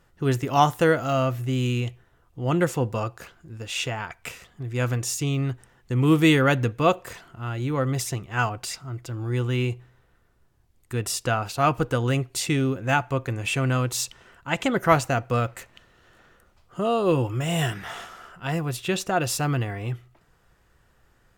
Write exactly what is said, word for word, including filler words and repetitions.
who is the author of the wonderful book, The Shack. And if you haven't seen the movie or read the book, uh, you are missing out on some really good stuff. So I'll put the link to that book in the show notes. I came across that book, oh man, I was just out of seminary,